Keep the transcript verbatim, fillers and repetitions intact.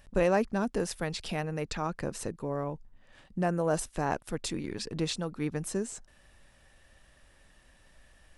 But I like not those French cannon they talk of, said Goro, none the less fat for two years' additional grievances.